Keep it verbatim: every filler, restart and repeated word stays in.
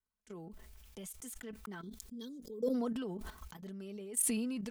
test ಸ್ಕ್ರಿಪ್ಟ್ನ ನಂಗೆ ಕೊಡೋ ಮೊದಲು ಅದ್ರ ಮೇಲೆ ಸೀನ್ ಇದ್ರು